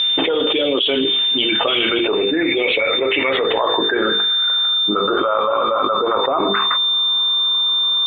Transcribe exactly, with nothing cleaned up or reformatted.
כאן תיארנו השם ממצרים לבית עבדים, זו התשובה שהתורה כותבת לבן אדם.